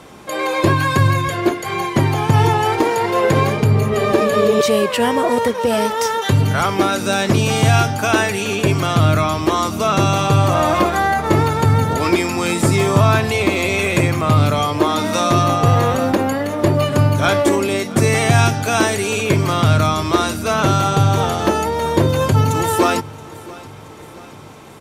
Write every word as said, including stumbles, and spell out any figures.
J Drama on the beat. Ramadhani ya Karima, Ramadhan uni mwezi wa neema, Ramadhan katuletea Karima, Ramadhan.